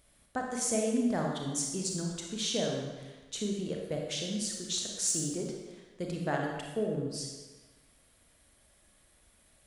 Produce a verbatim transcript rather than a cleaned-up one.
But the same indulgence is not to be shown to the affections which succeeded the developed forms.